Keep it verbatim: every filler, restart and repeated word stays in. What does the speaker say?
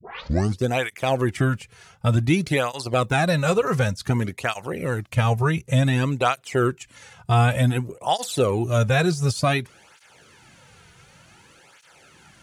Wednesday night at Calvary Church. Uh, the details about that and other events coming to Calvary are at calvary n m dot church. Uh, and it, also, uh, that is the site